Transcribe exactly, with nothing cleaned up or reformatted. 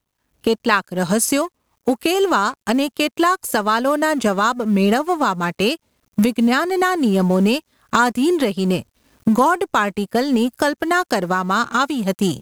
કેટલાક રહસ્યો ઉકેલવા અને કેટલાક સવાલોના જવાબ મેળવવા માટે વિજ્ઞાનના નિયમોને આધીન રહીને ગૉડ પાર્ટિકલની કલ્પના કરવામાં આવી હતી.